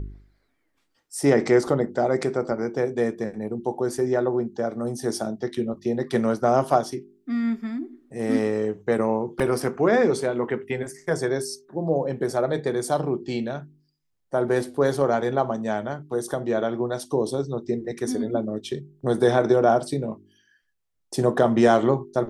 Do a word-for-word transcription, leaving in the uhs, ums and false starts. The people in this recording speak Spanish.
Sí, hay que desconectar, hay que tratar de, te- de tener un poco ese diálogo interno incesante que uno tiene, que no es nada fácil, Ujú. Mm. eh, pero, pero se puede, o sea, lo que tienes que hacer es como empezar a meter esa rutina. Tal vez puedes orar en la mañana, puedes cambiar algunas cosas, no tiene que ser en la Mm. noche, no es dejar de orar, sino, sino cambiarlo. Tal